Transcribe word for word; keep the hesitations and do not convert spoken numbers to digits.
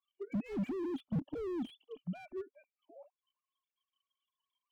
Nature is composed of matter and form.